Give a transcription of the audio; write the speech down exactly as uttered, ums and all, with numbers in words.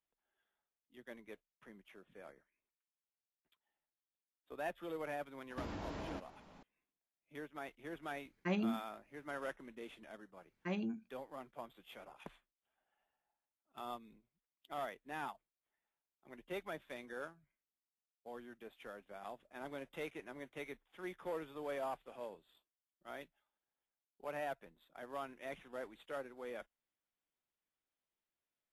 you're going to get premature failure. So that's really what happens when you run the pump shutoff. Here's my here's my uh, here's my recommendation to everybody. Don't run pumps that shut off. Um, all right, now I'm going to take my finger or your discharge valve, and I'm going to take it and I'm going to take it three quarters of the way off the hose. Right? What happens? I run actually right. We started way up.